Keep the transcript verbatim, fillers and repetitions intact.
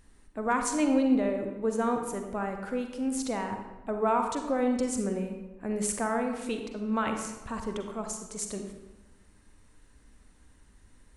A rattling window was answered by a creaking stair, a rafter groaned dismally, and the scurrying feet of mice pattered across the distant